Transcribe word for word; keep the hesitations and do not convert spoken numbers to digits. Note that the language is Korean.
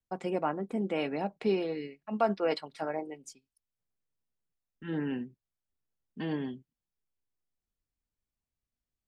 되게 많을 텐데 왜 하필 한반도에 정착을 했는지. 음, 음,